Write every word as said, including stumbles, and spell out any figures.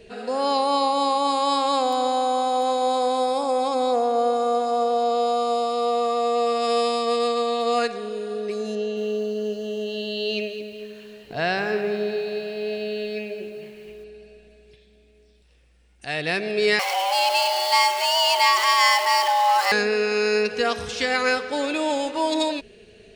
ألم يأن للذين آمنوا أن تخشع قلوبهم